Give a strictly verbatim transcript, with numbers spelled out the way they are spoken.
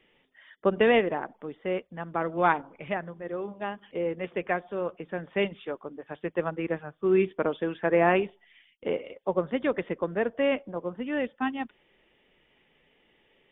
Pontevedra, pois é number one, é a número unha, eh, neste caso é Sanxenxo, con dezasete bandeiras azuis para os seus areais, eh, o concello que se converte no Concello de España